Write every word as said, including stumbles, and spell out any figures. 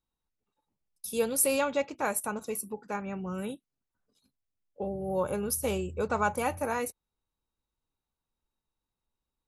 Que eu não sei onde é que tá, se tá no Facebook da minha mãe, ou eu não sei. Eu tava até atrás.